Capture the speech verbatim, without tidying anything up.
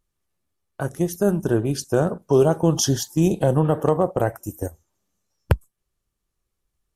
Aquesta entrevista podrà consistir en una prova pràctica.